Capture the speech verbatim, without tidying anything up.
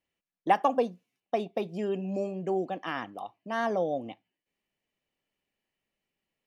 แล้วต้องไปไปไปยืนมุงดูกันอ่านเหรอหน้าโรงเนี่ย